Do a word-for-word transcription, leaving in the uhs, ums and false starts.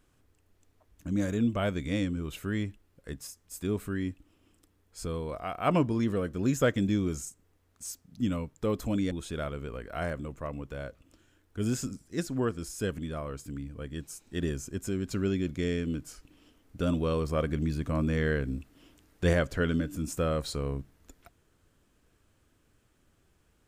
I mean, I didn't buy the game. It was free. It's still free. So I, I'm a believer. Like, the least I can do is, you know, throw twenty shit out of it. Like, I have no problem with that. Because this is, it's worth a seventy dollars to me. Like, it's, it is. It's a, it's a really good game. It's done well. There's a lot of good music on there, and they have tournaments and stuff. So